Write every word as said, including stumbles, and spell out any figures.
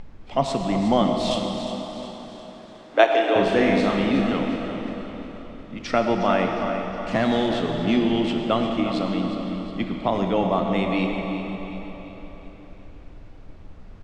possibly months. Back in those days, I mean, you know, you travel by camels or mules or donkeys. I mean, you could probably go about maybe